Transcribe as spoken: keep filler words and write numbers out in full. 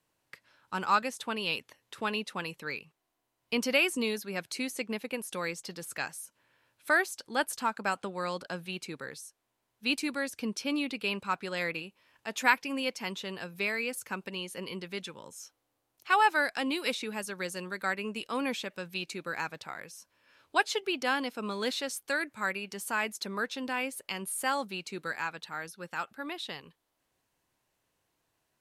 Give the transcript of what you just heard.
on August twenty-eighth, twenty twenty-three. In today's news, we have two significant stories to discuss. First, let's talk about the world of VTubers. VTubers continue to gain popularity, attracting the attention of various companies and individuals. However, a new issue has arisen regarding the ownership of VTuber avatars. What should be done if a malicious third party decides to merchandise and sell VTuber avatars without permission?